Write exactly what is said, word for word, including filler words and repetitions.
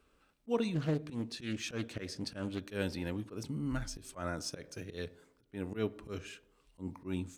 What are you hoping to showcase in terms of Guernsey? You know, we've got this massive finance sector here. There's been a real push on green